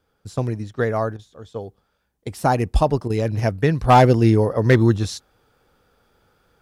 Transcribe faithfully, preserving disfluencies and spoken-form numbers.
So many of these great artists are so excited publicly and have been privately, or, or maybe we're just